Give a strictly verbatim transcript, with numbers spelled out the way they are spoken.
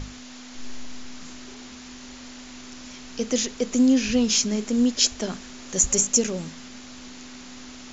Это же это не женщина, это мечта. Тестостерон.